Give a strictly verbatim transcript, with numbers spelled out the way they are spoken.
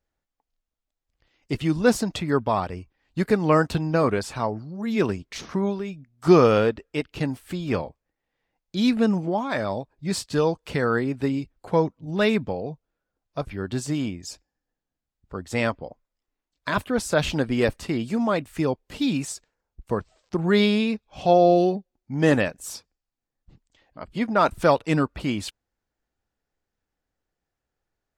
If you listen to your body, you can learn to notice how really, truly good it can feel, even while you still carry the, quote, label of your disease. For example, after a session of E F T, you might feel peace for three whole minutes. Now, if you've not felt inner peace